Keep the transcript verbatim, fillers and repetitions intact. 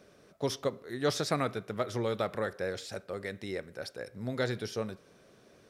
Koska jos sä sanoit, että sulla on jotain projekteja, jossa sä et oikein tiedä, mitä sä teet, mun käsitys on, että